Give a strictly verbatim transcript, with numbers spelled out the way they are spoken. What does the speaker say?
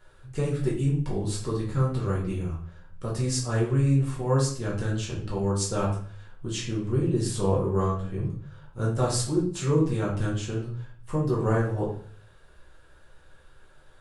gave the impulse to the counter idea, but his Irene forced the attention towards that which he really saw around him, and thus withdrew the attention from the rival